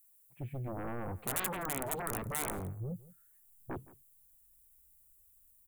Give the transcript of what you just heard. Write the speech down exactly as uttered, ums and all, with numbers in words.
주식이나 개발적으로 하지 말고,